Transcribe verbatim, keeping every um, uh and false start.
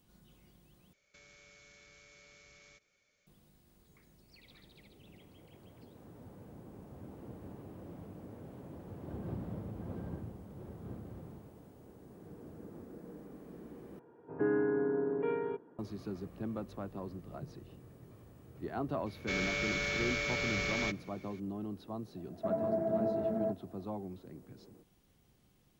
zwanzigster September zweitausenddreißig. Die Ernteausfälle nach den extrem trockenen Sommern zweitausendneunundzwanzig und zweitausenddreißig führen zu Versorgungsengpässen.